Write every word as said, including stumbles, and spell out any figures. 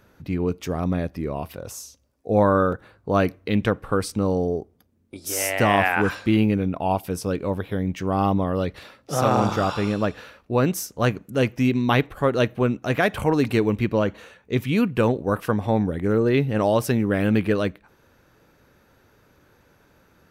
deal with drama at the office or like interpersonal yeah. stuff with being in an office, like overhearing drama or like someone Ugh. dropping in. Like once, like like the my pro, like when like I totally get when people like if you don't work from home regularly and all of a sudden you randomly get like